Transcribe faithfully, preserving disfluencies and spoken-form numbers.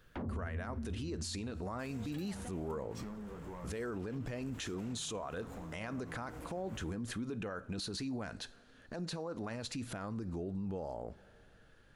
cried out that he had seen it lying beneath the world. There Limpang Chung sought it, and the cock called to him through the darkness as he went, until at last he found the golden ball.